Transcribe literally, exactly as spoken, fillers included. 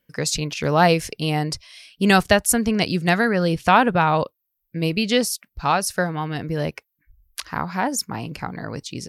has changed your life. And, you know, if that's something that you've never really thought about, maybe just pause for a moment and be like, how has my encounter with Jesus